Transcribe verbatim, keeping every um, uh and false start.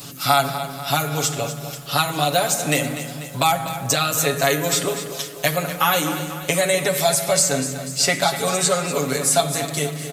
হার হার বসলো, হার mother's name, but যা আছে তাই বসলো। এখন আই এখানে এটা ফার্স্ট পারসন, সে কাকে অনুসরণ করবে? সাবজেক্টকে।